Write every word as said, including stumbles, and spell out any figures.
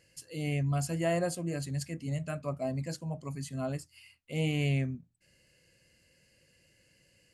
eh, más allá de las obligaciones que tienen tanto académicas como profesionales, eh,